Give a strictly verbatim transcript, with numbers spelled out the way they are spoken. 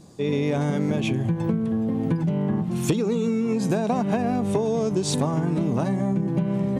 I measure feelings that I have for this fine land.